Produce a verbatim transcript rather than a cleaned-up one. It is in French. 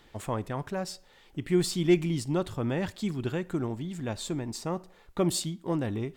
enfants étaient en classe, et puis aussi l'église Notre-Mère qui voudrait que l'on vive la Semaine Sainte comme si on allait